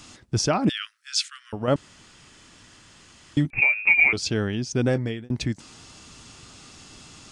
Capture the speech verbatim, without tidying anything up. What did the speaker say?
This audio is from a review series that I made in two thousand.